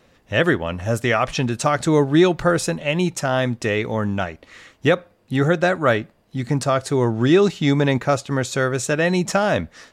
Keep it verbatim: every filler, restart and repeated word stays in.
Everyone has the option to talk to a real person anytime, day or night. Yep, you heard that right. You can talk to a real human in customer service at any time.